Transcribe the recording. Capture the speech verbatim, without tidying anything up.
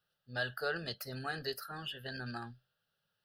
Malcolm est témoin d'étranges événements.